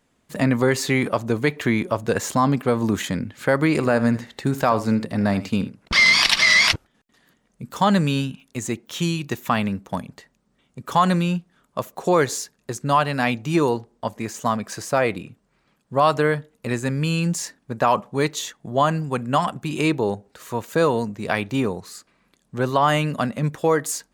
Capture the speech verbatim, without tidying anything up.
anniversary of the victory of the Islamic Revolution, February eleventh, two thousand nineteen. Economy is a key defining point. Economy, of course, is not an ideal of the Islamic society. Rather, it is a means without which one would not be able to fulfill the ideals. Relying on imports